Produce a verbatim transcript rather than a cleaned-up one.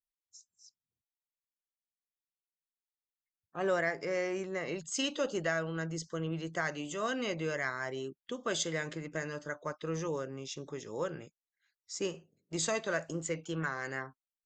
Allora, eh, il, il sito ti dà una disponibilità di giorni e di orari. Tu puoi scegliere anche di prendere tra quattro giorni, cinque giorni. Sì, di solito la- in settimana.